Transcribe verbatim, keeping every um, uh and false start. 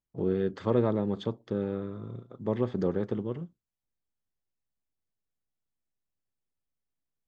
وتتفرج على ماتشات آه، بره في الدوريات اللي بره.